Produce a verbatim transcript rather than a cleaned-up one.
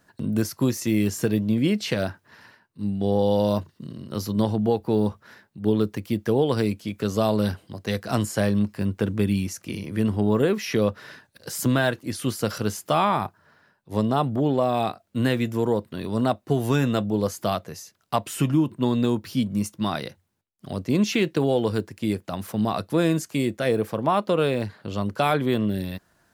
дискусії середньовіччя, бо з одного боку були такі теологи, які казали, от як Ансельм Кентерберійський, він говорив, що смерть Ісуса Христа, вона була невідворотною, вона повинна була статись, абсолютну необхідність має. От інші теологи, такі як там Фома Аквінський та й реформатори, Жан Кальвін,